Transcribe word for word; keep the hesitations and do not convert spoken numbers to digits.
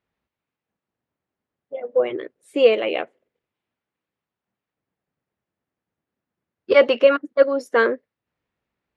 Qué buena. Sí, el I A F. ¿Y a ti qué más te gusta?